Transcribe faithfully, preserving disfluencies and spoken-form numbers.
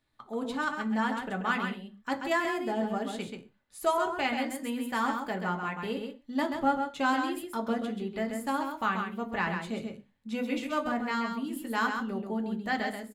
ઓછા અંદાજ પ્રમાણે અત્યારે દર વર્ષે સૌર પેનલ્સને સાફ કરવા માટે લગભગ ચાલીસ અબજ લીટર સાફ પાણી વપરાય છે, જે વિશ્વભરના વીસ લાખ લોકોની તરસ